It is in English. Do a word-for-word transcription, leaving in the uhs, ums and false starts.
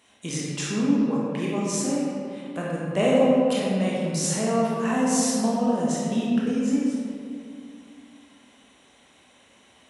Is it true what people say, that the devil can make himself as small as he pleases?